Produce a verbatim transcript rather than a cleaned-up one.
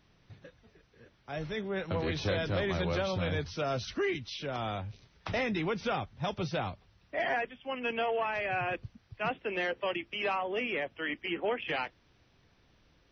I think we, what we said, ladies and gentlemen, it's uh, Screech. Uh, Andy, what's up? Help us out. Yeah, I just wanted to know why uh, Dustin there thought he beat Ali after he beat Horseshock.